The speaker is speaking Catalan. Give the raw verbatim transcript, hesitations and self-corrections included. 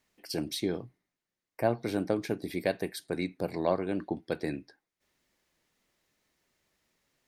Exempció: cal presentar un certificat expedit per l'òrgan competent.